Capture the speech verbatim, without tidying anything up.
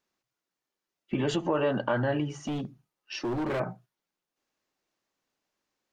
Filosofoaren analisi zuhurra.